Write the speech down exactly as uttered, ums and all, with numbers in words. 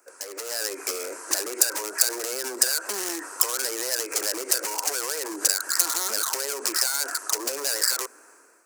La idea de que la letra con sangre entra, uh-huh. con la idea de que la letra con juego entra. Uh-huh. Y el juego quizás convenga dejarlo